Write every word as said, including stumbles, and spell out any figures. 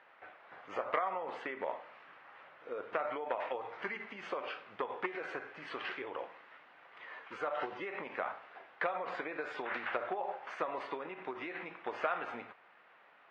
Za pravno osebo ta globa od tri tisoč do petdeset tisoč evrov. Za podjetnika, kamor seveda sodi tako samostojni podjetnik, posameznik,